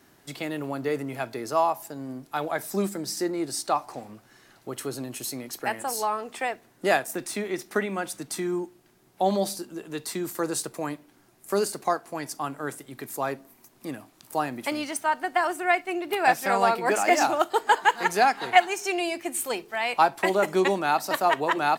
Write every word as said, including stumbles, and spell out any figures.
You can't end in one day, then you have days off. And I, I flew from Sydney to Stockholm, which was an interesting experience. That's a long trip. Yeah, it's the two. It's pretty much the two, almost the, the two furthest point, furthest apart points on Earth that you could fly, you know, fly in between. And you just thought that that was the right thing to do that after a long like a work good, schedule. Yeah, exactly. At least you knew you could sleep, right? I pulled up Google Maps. I thought, what map